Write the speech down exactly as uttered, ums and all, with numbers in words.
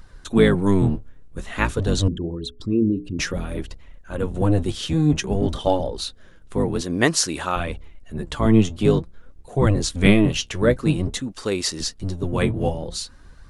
square room with half a dozen doors plainly contrived out of one of the huge old halls, for it was immensely high, and the tarnished gilt cornice vanished directly in two places into the white walls.